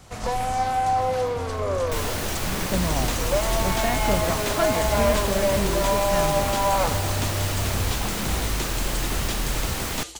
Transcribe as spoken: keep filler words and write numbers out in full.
Phenol. The fact over one hundred prehistoric meters of pounding.